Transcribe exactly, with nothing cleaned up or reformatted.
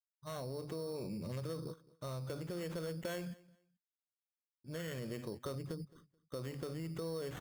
हाँ वो तो मतलब कभी कभी ऐसा लगता है। नहीं नहीं नहीं, देखो कभी कभी कभी कभी तो